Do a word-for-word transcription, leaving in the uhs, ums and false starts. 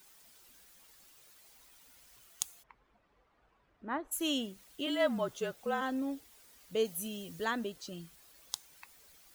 Masi ile mochwe klanu bedi blambechen.